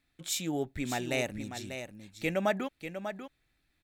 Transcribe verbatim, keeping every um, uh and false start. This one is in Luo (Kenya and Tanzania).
chiwo pi maler ne ji. Kendo maduong' kendo maduong'